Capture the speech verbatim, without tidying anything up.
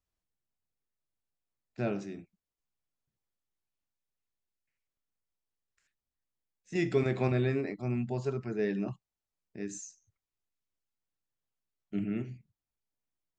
Claro, sí. Sí, con, el- con él, en- con un póster pues, de él, ¿no? Es... ujú.